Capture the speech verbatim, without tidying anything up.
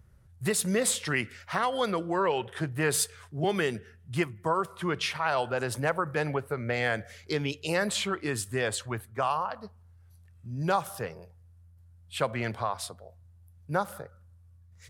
This mystery, how in the world could this woman give birth to a child that has never been with a man? And the answer is this: with God, nothing shall be impossible. Nothing.